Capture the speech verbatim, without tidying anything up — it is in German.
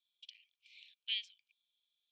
Also,